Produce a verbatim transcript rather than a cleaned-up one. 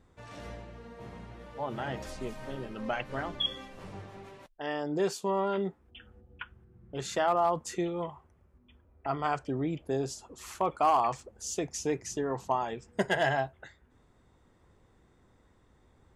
Oh, nice. See a plane in the background. And this one, a shout out to, I'm gonna have to read this, fuck off, six six zero five.